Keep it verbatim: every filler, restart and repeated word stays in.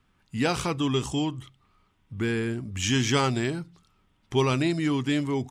יחד ולחוד בבז'ז'אנה, פולנים, יהודים ואוקראינים.